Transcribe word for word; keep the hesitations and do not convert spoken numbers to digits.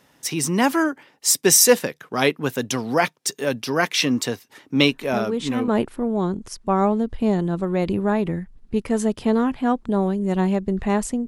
He's never specific, right, with a direct uh, direction to make, uh, I wish you know, I might for once borrow the pen of a ready writer, because I cannot help knowing that I have been passing